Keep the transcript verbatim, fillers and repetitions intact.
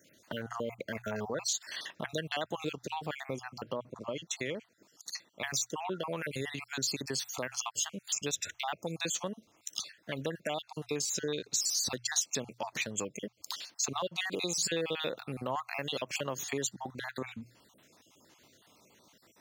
Android and iOS. And then tap on your profile image at the top right here and scroll down, and here you will see this friends option. Just tap on this one and then tap on this uh, suggestion options. Okay, so now there is uh, not any option of Facebook that will